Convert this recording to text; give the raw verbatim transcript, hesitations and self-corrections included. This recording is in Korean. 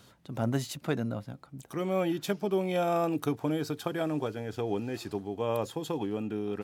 좀 반드시 짚어야 된다고 생각합니다. 그러면 이 체포동의안 그 본회의에서 처리하는 과정에서 원내 지도부가 소속 의원들을